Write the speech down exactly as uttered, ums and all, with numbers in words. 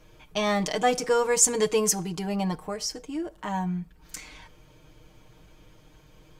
And I'd like to go over some of the things we'll be doing in the course with you. Um,